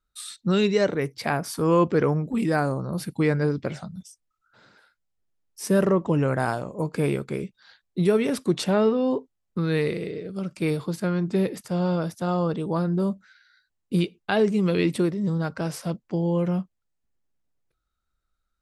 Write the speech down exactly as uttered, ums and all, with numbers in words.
No diría rechazo, pero un cuidado, ¿no? Se cuidan de esas personas. Cerro Colorado, ok, ok. Yo había escuchado de, porque justamente estaba, estaba averiguando y alguien me había dicho que tenía una casa por